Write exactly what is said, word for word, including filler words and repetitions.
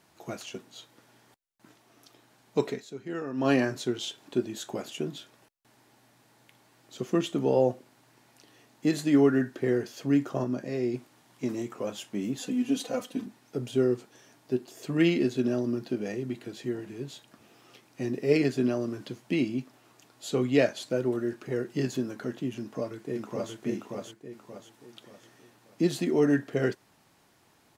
questions. Okay, so here are my answers to these questions. So first of all, is the ordered pair three comma A in A cross B? So you just have to observe that three is an element of A, because here it is, and A is an element of B. So yes, that ordered pair is in the Cartesian product A cross B. Cross A cross B. Is the ordered pair